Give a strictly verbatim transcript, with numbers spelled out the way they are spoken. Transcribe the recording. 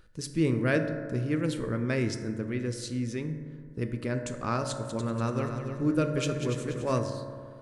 This being read, the hearers were amazed, and the reader ceasing, they began to ask of one another who that Bishop Wilfrid was.